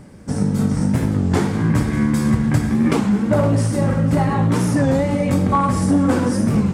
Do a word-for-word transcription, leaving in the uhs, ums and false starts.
Though we stare down the same monster as me.